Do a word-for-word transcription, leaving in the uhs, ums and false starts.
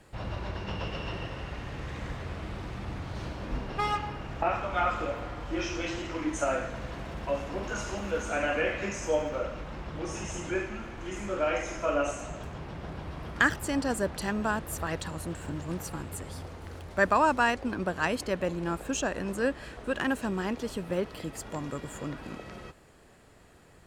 Achtung, Achtung, hier spricht die Polizei. Aufgrund des Fundes einer Weltkriegsbombe muss ich Sie bitten, diesen Bereich zu verlassen. achtzehnter September zweitausendfünfundzwanzig. Bei Bauarbeiten im Bereich der Berliner Fischerinsel wird eine vermeintliche Weltkriegsbombe gefunden.